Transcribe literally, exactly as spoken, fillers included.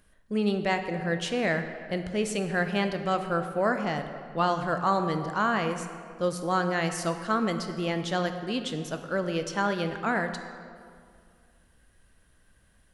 Leaning back in her chair and placing her hand above her forehead, while her almond eyes, those long eyes so common to the angelic legions of early Italian art,